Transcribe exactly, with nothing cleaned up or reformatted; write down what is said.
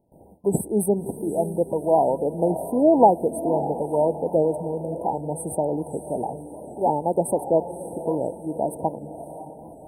this isn't the end of the world. It may feel like it's the end of the world, but there is no need to unnecessarily take your life. Yeah, and I guess that's where people like you guys come in.